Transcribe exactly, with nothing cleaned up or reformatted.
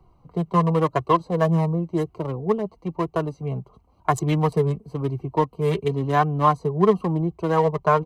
Decreto número catorce del año dos mil diez que regula este tipo de establecimientos. Asimismo, se, se verificó que el E L E A no asegura un suministro de agua potable